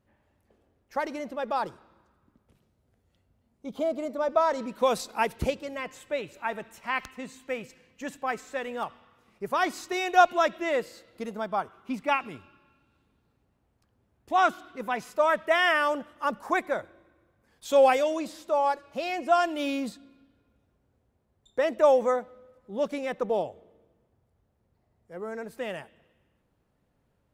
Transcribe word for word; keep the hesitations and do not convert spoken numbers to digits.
Try to get into my body. He can't get into my body because I've taken that space. I've attacked his space just by setting up. If I stand up like this, get into my body. He's got me. Plus, if I start down, I'm quicker. So I always start hands on knees, bent over, looking at the ball. Everyone understand that?